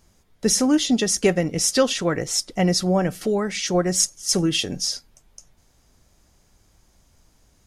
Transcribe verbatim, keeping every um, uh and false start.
The solution just given is still shortest and is one of four shortest solutions.